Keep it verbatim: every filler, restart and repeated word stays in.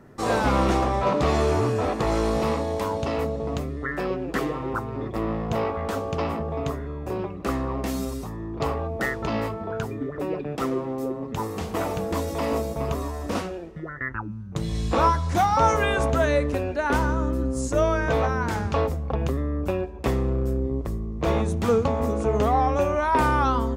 Blues are all around.